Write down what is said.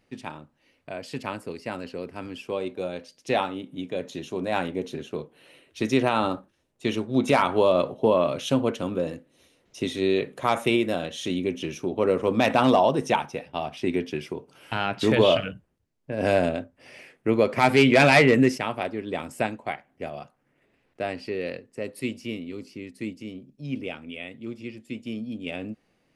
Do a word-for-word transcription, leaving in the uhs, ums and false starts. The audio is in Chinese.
市场，呃，市场走向的时候，他们说一个这样一一个指数，那样一个指数，实际上就是物价或或生活成本。其实咖啡呢是一个指数，或者说麦当劳的价钱啊是一个指数啊。如果呃，如果咖啡原来人的想法就是两三块，知道吧？但是在最近，尤其是最近一两年，尤其是最近一年